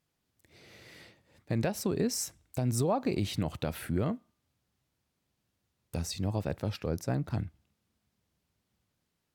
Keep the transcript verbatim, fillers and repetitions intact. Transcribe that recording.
Wenn das so ist, dann sorge ich noch dafür, dass ich noch auf etwas stolz sein kann.